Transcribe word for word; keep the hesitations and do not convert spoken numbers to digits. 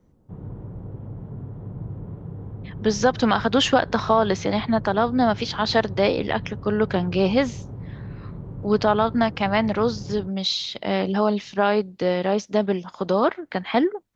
بالظبط، ما اخدوش وقت خالص يعني. احنا طلبنا ما فيش عشر دقايق الاكل كله كان جاهز. وطلبنا كمان رز، مش آه، اللي هو الفرايد رايس ده بالخضار، كان حلو.